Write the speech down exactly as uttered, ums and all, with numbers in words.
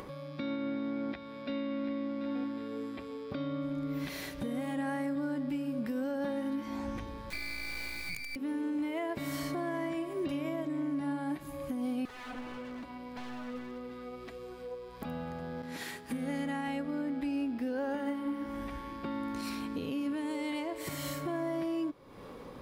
that I would be good, even if I did nothing, that I would be good, even